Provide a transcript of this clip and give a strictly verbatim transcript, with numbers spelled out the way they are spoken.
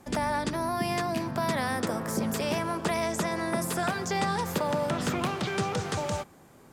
Dar nu e un paradox, simțim un prezent, lăsăm ce a fost.